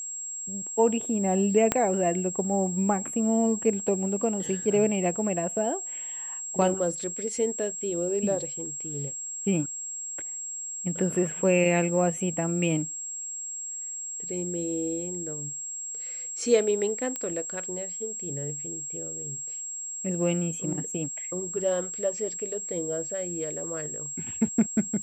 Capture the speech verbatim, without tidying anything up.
original de acá, o sea, lo como máximo que todo el mundo conoce y quiere venir a comer asado. Lo Cuando más representativo de la sí, Argentina. sí, entonces Ay, fue algo así también. tremendo. Sí, a mí me encantó la carne argentina, definitivamente. Es buenísima, Un, sí. un gran placer que lo tengas ahí a la mano.